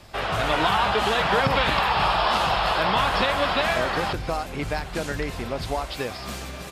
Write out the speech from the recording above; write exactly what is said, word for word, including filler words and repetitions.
And the lob to Blake Griffin. And Monte was there. Uh, Griffin thought he backed underneath him. Let's watch this.